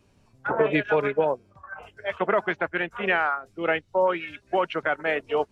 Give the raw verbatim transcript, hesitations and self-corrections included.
un po' di fuori ruolo. Ecco, però questa Fiorentina d'ora in poi può giocare meglio,